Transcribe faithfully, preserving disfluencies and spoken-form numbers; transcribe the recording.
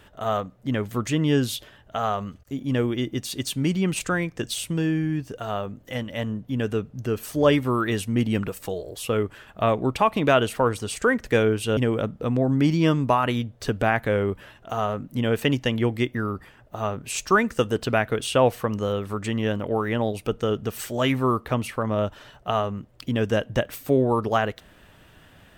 Uh, you know, Virginia's, um, you know, it, it's it's medium strength, it's smooth, uh, and and you know the the flavor is medium to full. So uh, we're talking about, as far as the strength goes, uh, you know, a, a more medium-bodied tobacco. Uh, you know, if anything, you'll get your Uh, strength of the tobacco itself from the Virginia and the Orientals, but the, the flavor comes from a, um, you know, that, that forward latitude.